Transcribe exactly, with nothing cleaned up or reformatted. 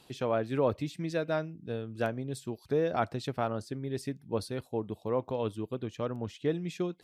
کشاورزی رو آتیش می‌زدن، زمین سوخته، ارتش فرانسه میرسید واسه خورد و خوراک و آذوقه دچار مشکل میشد